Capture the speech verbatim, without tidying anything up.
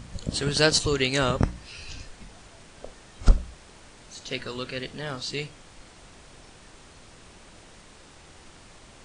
So as that's loading up, let's take a look at it now, see?